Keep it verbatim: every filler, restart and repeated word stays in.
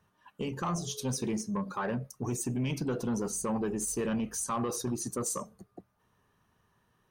Em caso de transferência bancária, o recebimento da transação deve ser anexado à solicitação.